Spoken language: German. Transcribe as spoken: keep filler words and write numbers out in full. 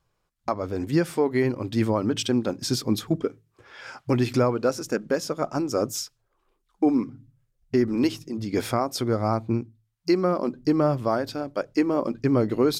Aber wenn wir vorgehen und die wollen mitstimmen, dann ist es uns Hupe. Und ich glaube, das ist der bessere Ansatz, um eben nicht in die Gefahr zu geraten, immer und immer weiter, bei immer und immer größeren